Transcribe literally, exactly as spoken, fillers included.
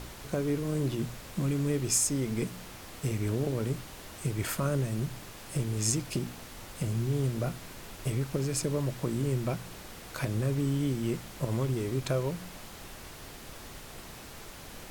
Kabirungi mulimu ebisiige, ebiwoole, ebifaananyi, emiziki, ennyimba, ebikozesebwa mu kuyimba, kannabiyiiye omuli ebitabo.